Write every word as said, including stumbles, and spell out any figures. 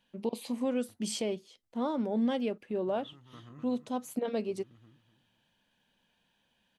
Bosforus bir şey. Tamam mı? Onlar Hı hı yapıyorlar. hı hı hı Rooftop sinema hı gecesi. hı.